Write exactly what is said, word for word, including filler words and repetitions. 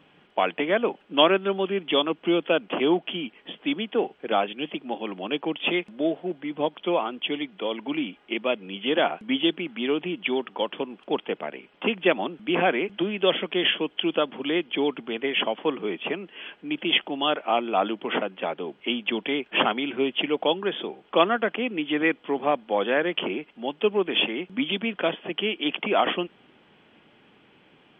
পাল্টে গেল? নরেন্দ্র মোদীর জনপ্রিয়তার ঢেউ কি স্তিমিত? রাজনৈতিক মহল মনে করছে বহু বিভক্ত আঞ্চলিক দলগুলি এবার নিজেরা বিজেপি বিরোধী জোট গঠন করতে পারে। ঠিক যেমন বিহারে দুই দশকের শত্রুতা ভুলে জোট বেঁধে সফল হয়েছেন নীতিশ কুমার আর লালু প্রসাদ যাদব। এই জোটে সামিল হয়েছিল কংগ্রেসও। কর্ণাটকে নিজেদের প্রভাব বজায় রেখে মধ্যপ্রদেশে বিজেপির কাছ থেকে একটি আসন